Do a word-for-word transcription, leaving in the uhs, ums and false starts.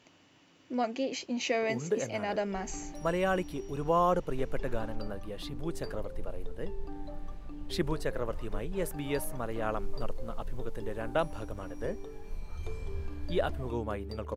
Mortgage insurance is another must. മലയാളിക്ക് ഒരുപാട് പ്രിയപ്പെട്ട ഗാനങ്ങൾ നൽകിയ ഷിബു ചക്രവർത്തി പറയുന്നത്. Shibu ചക്രവർത്തിയുമായി S B S Malayalam നടത്തുന്ന അഭിമുഖത്തിന്റെ രണ്ടാം ഭാഗമാണിത്. ഈ അഭിമുഖവുമായി നിങ്ങൾക്ക്